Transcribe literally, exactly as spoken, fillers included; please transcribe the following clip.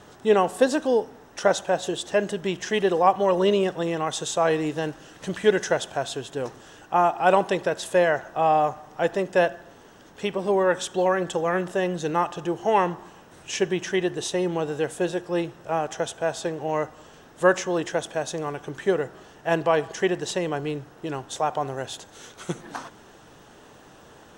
You know, physical trespassers tend to be treated a lot more leniently in our society than computer trespassers do. Uh, I don't think that's fair. Uh, I think that people who are exploring to learn things and not to do harm should be treated the same whether they're physically uh, trespassing or virtually trespassing on a computer. And by treated the same, I mean, you know, slap on the wrist.